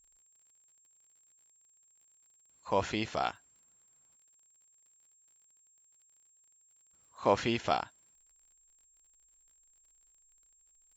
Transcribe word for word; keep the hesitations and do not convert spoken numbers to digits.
خفيفة خفيفة